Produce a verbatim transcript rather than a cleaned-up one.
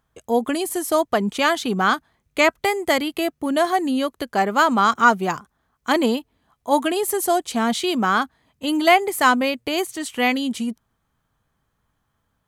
ઓગણીસસો પંચ્યાશીમાં કેપ્ટન તરીકે પુનઃનિયુક્ત કરવામાં આવ્યા અને ઓગણીસસો છ્યાશીમાં ઇંગ્લેન્ડ સામે ટેસ્ટ શ્રેણી જીતી.